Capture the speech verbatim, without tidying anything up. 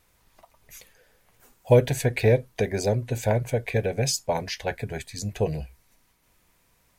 Heute verkehrt der gesamte Fernverkehr der Westbahnstrecke durch diesen Tunnel.